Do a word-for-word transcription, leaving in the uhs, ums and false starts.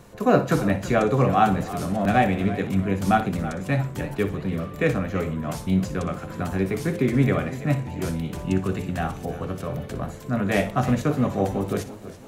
ところはちょっとね違うところもあるんですけども、長い目で見てインフルエンスマーケティングをですねやっておくことによってその商品の認知度が拡散されていくっていう意味ではですね非常に有効的な方法だと思ってます。なので、まあ、その一つの方法として